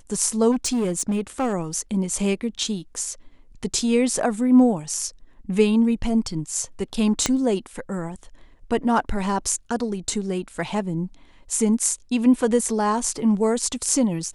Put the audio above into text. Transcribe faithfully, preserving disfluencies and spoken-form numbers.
The slow tears made furrows in his haggard cheeks, the tears of remorse, vain repentance that came too late for earth, but not perhaps utterly too late for heaven, since, even for this last and worst of sinners,